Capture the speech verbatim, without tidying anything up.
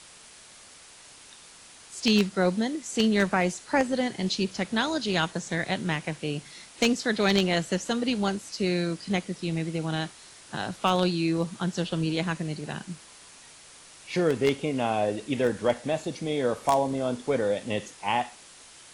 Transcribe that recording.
Steve Grobman, Senior Vice President and Chief Technology Officer at McAfee. Thanks for joining us. If somebody wants to connect with you, maybe they want to uh, follow you on social media, how can they do that? Sure, they can uh, either direct message me or follow me on Twitter, and it's at